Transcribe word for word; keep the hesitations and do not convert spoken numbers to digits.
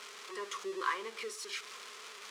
trugen eine Kiste